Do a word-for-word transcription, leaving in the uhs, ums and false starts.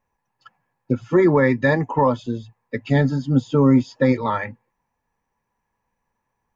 The freeway then crosses the Kansas-Missouri state line.